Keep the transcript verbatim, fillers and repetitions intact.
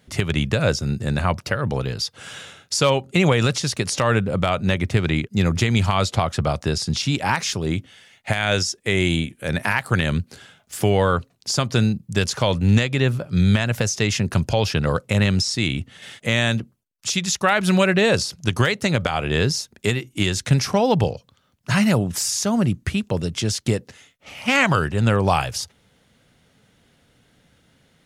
negativity does and, and how terrible it is. So anyway, let's just get started about negativity. You know, Jamie Haas talks about this, and she actually has a an acronym for something that's called negative manifestation compulsion, or N M C. And she describes in what it is. The great thing about it is it is controllable. I know so many people that just get hammered in their lives.